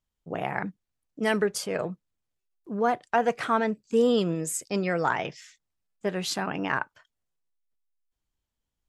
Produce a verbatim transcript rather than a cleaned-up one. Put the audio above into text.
where? Number two, what are the common themes in your life that are showing up?